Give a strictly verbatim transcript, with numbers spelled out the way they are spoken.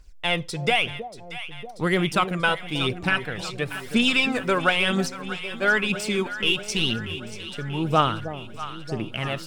And today, we're going to be talking about the Packers defeating the Rams thirty-two eighteen to move on to the N F